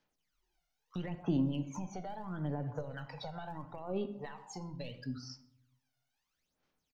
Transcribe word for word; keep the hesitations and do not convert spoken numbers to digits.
I Latini si insediarono nella zona che chiamarono poi Latium Vetus.